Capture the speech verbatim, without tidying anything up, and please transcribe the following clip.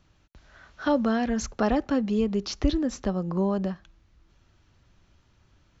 хабаровск парад победы четырнадцатого года